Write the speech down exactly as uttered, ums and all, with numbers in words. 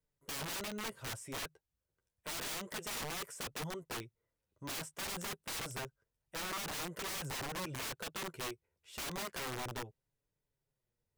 पैमाननि में ख़ासियत ऐं रैंक जे अनेक सतहुनि ते मास्तर जे फ़र्ज़ ऐं उन रैंक लाइ ज़रूरी लियाक़तुनि खे शामिल कयो वेंदो।